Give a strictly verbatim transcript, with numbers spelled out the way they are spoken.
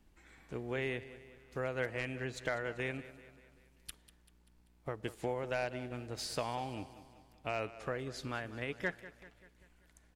the way Brother Henry started in, or before that even the song, I'll Praise My Maker.